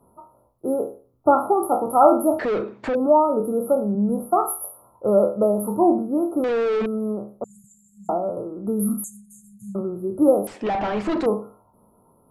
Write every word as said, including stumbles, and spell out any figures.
Et par contre, à contrario de dire que pour moi le téléphone est néfaste, euh, ben faut pas oublier que euh, des outils, euh, G P S, l'appareil photo,